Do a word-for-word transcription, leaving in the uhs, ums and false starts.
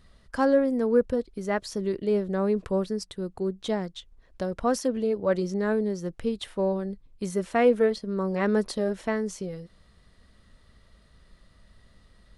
Color in the whippet is absolutely of no importance to a good judge, though possibly what is known as the peach fawn is the favorite among amateur fanciers.